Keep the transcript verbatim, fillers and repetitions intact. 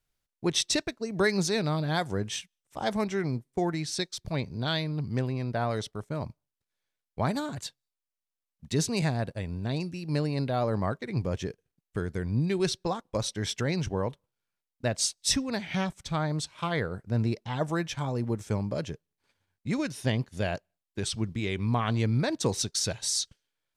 which typically brings in, on average, five hundred forty-six point nine million dollars per film. Why not? Disney had a ninety million dollars marketing budget for their newest blockbuster, Strange World. That's two and a half times higher than the average Hollywood film budget. You would think that this would be a monumental success.